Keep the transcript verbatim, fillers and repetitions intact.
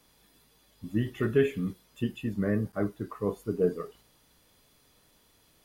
The tradition teaches men how to cross the desert.